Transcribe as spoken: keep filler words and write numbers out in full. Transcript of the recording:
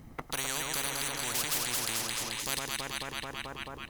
ਪ੍ਰਯੋਗ ਕਰਨ ਦੀ ਕੋਸ਼ਿਸ਼ ਕੀਤੀ ਪਰ